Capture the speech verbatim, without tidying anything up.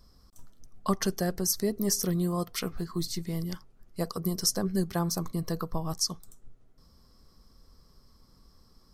Oczy te bezwiednie stroniły od przepychu zdziwienia, jak od niedostępnych bram zamkniętego pałacu.